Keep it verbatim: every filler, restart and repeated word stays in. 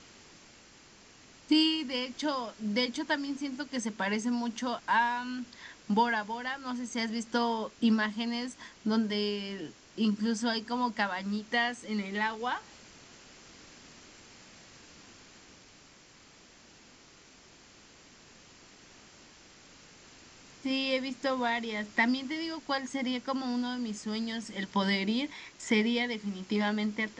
Sí, de hecho, de hecho también siento que se parece mucho a mm, Bora Bora. No sé si has visto imágenes donde incluso hay como cabañitas en el agua. Sí, he visto varias. También te digo cuál sería como uno de mis sueños, el poder ir, sería definitivamente